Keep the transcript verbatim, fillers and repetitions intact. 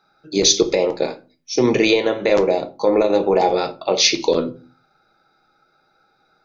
I estopenca, somrient en veure com la devorava el xicon.